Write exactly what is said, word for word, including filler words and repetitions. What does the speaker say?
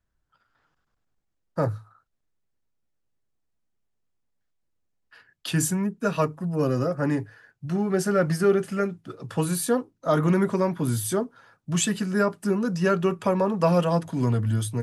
Hah, kesinlikle haklı bu arada. Hani bu mesela bize öğretilen pozisyon ergonomik olan pozisyon. Bu şekilde yaptığında diğer dört parmağını daha rahat kullanabiliyorsun.